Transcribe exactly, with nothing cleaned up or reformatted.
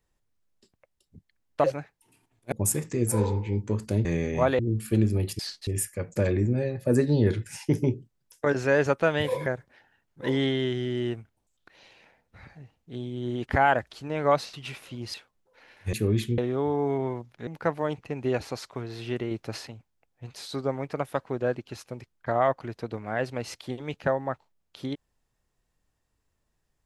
Tá, né? É, com certeza, gente. O importante é, Olha aí. infelizmente, esse capitalismo é fazer dinheiro. Pois é, exatamente, cara. E, e, cara, que negócio difícil. Hoje, Eu, eu nunca vou entender essas coisas direito, assim. A gente estuda muito na faculdade questão de cálculo e tudo mais, mas química é uma que